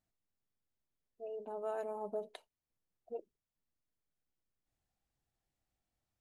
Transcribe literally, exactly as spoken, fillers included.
لا بقراها برضه.